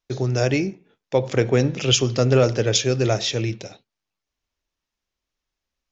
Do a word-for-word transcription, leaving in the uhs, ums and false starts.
Secundari poc freqüent resultant de l'alteració de la scheelita.